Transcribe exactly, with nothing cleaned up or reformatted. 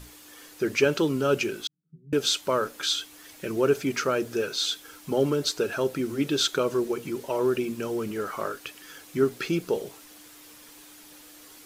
They're gentle nudges, of sparks, and what if you tried this? Moments that help you rediscover what you already know in your heart. Your people